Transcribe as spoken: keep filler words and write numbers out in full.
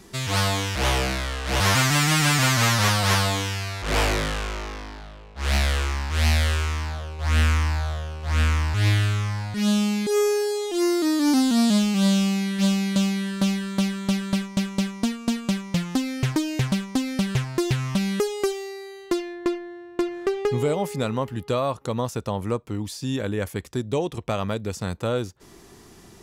Nous verrons finalement plus tard comment cette enveloppe peut aussi aller affecter d'autres paramètres de synthèse